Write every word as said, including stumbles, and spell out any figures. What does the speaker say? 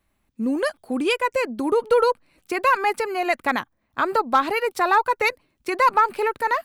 ᱱᱩᱱᱟᱹᱜ ᱠᱷᱩᱲᱭᱟᱹ ᱠᱟᱛᱮᱫ ᱫᱩᱲᱩᱵ ᱫᱩᱲᱩᱵ ᱪᱮᱫᱟᱜ ᱢᱮᱪᱮᱢ ᱧᱮᱞᱮᱫ ᱠᱟᱱᱟ ? ᱟᱢ ᱫᱚ ᱵᱟᱨᱦᱮ ᱨᱮ ᱪᱟᱞᱟᱣ ᱠᱟᱛᱮᱫ ᱪᱮᱫᱟᱜ ᱵᱟᱢ ᱠᱷᱮᱞᱳᱰ ᱠᱟᱱᱟ ?